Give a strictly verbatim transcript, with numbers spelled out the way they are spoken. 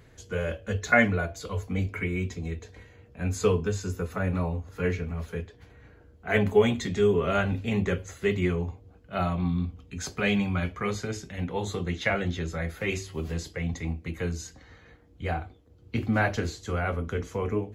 the a time lapse of me creating it, and so this is the final version of it. I'm going to do an in-depth video um, explaining my process and also the challenges I faced with this painting, because yeah, it matters to have a good photo.